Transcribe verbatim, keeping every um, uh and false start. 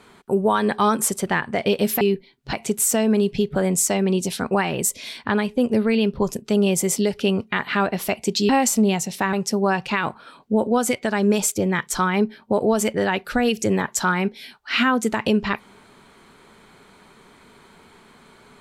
one answer to that, that it affected so many people in so many different ways. And I think the really important thing is, is looking at how it affected you personally as a family, to work out what was it that I missed in that time? What was it that I craved in that time? How did that impact